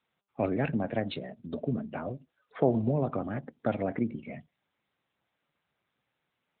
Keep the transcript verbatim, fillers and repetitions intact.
El llargmetratge documental fou molt aclamat per la crítica.